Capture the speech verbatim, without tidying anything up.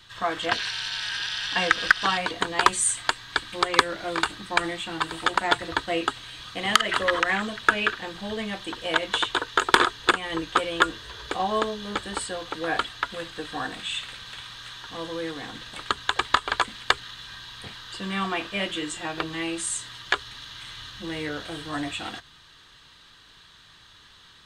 project. I've applied a nice layer of varnish on the whole back of the plate, and as I go around the plate, I'm holding up the edge and getting all of the silk wet with the varnish all the way around. So now my edges have a nice layer of varnish on it.